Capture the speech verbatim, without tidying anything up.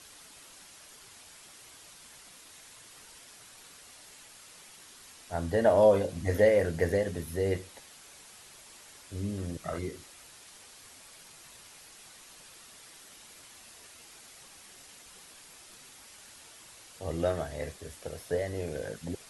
عندنا اه الجزائر الجزائر بالذات. امم حقيقة. والله ما عارف يا اسطى، بس يعني